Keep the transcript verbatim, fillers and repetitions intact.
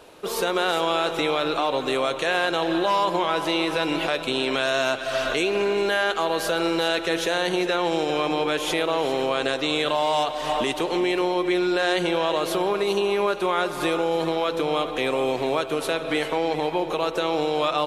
السماوات والأرض وكان الله عزيزا حكيما إنا أرسلناك شاهدا ومبشرا ونذيرا لتؤمنوا بالله ورسوله وتعزروه وتوقروه وتسبحوه بكرة وأصيلا